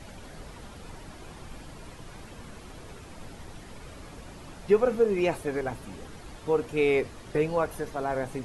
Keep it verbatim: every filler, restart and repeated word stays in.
Yo preferiría hacer el así, porque tengo acceso a la